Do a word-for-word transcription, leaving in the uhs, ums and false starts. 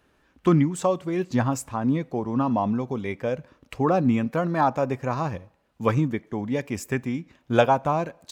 तो new south Wales जहां स्थानीय कोरोना मामलों को लेकर थोड़ा नियंत्रण में आता दिख रहा है, वहीं विक्टोरिया की स्थिति लगातार